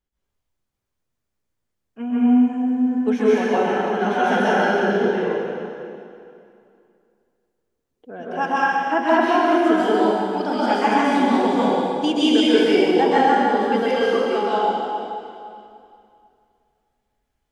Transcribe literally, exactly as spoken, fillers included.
嗯，不是说好像可能是想象力的作用。对，他他他他是只能扑腾一下，他是从那种低低的飞过，但他不能飞得特别高。